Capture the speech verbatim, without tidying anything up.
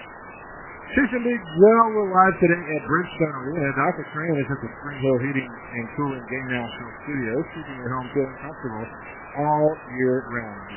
Station League, well, we're live today at Bridgestone Arena. Doctor Tran is at the Spring Hill Heating and Cooling Game National Studios, keeping your home feeling comfortable all year round.